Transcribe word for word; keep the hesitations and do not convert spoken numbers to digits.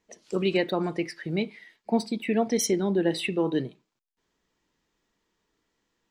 obligatoirement exprimé, constitue l'antécédent de la subordonnée.